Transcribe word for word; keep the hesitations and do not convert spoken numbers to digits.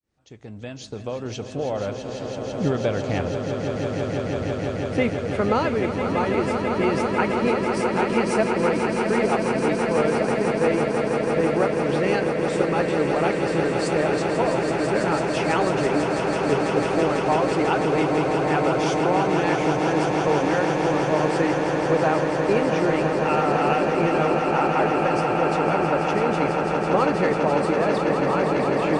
To convince the voters of Florida you're a better candidate. See, from my viewpoint, is, is I can't I can't separate the three of them because I think they they represent so much of what I consider the status quo. Because they're not challenging the, the foreign policy. I believe we can have a strong national defense and pro-American foreign policy without injuring, uh, you know, our defense whatsoever, but changing monetary policy. That's been my big issue.